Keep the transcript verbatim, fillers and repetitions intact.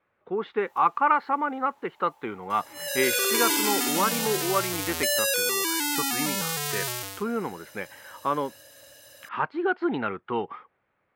こうしてあからさまになってきたっていうのが、えー、しちがつの終わりの終わりに出てきたっていうのも一つ意味があって、というのもですね、あのはちがつになると